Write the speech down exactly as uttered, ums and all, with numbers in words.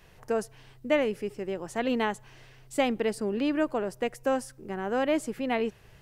del edificio Diego Salinas. Se ha impreso un libro con los textos ganadores y finalistas.